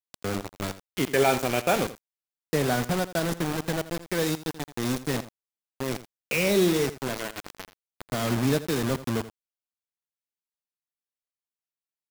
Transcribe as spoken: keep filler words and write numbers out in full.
Y te lanzan a Thanos. Te lanzan a Thanos en una escena post-créditos y te dicen, pues, él es la gran. O sea, olvídate de Loki. Loki.